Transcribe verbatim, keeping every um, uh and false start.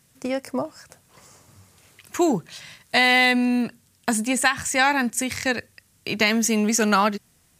dir gemacht? Puh, ähm, also die sechs Jahre haben sicher in dem Sinn wie so nah